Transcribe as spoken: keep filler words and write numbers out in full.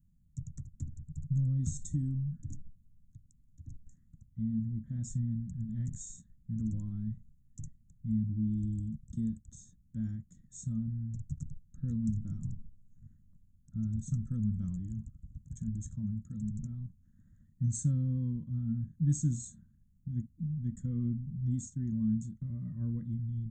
noise two, and we pass in an X and a Y, and we get back some Perlin val, uh, some Perlin value, which I'm just calling Perlin val. And so uh, this is the, the code. These three lines are, are what you need